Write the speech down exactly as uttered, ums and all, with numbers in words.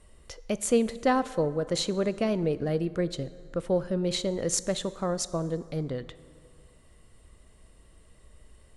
It seemed doubtful whether she would again meet Lady Bridget before her mission as special correspondent ended.